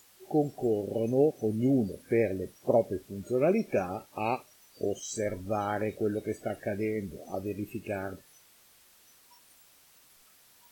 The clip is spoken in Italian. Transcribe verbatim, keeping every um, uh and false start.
concorrono, ognuno per le proprie funzionalità, a osservare quello che sta accadendo, a verificare